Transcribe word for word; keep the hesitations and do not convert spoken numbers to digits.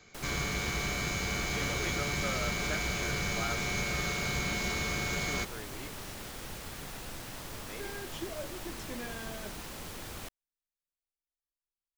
Typically those uh, temperatures last two or three weeks. Maybe. Yeah, I think it's gonna...